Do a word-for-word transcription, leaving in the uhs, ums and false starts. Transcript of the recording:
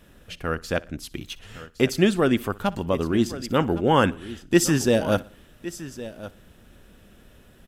her acceptance speech. It's newsworthy for a couple of other reasons. Number one, this is a, a this is a, a